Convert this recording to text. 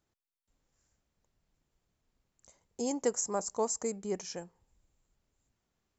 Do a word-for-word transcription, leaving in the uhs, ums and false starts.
индекс московской биржи